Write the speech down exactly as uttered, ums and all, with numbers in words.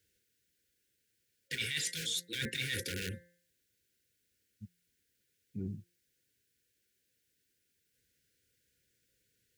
Trigestos, no es trigesto, ¿no? Mm.